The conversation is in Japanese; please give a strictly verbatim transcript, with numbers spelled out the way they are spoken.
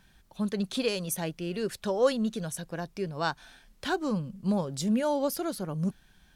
本当に綺麗に咲いている太い幹の桜っていうのは多分もう寿命をそろそろ迎